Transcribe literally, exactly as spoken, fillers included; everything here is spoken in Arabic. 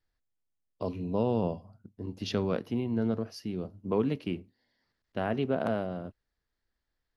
الله، انت شوقتيني ان انا اروح سيوة. بقول لك ايه، تعالي بقى.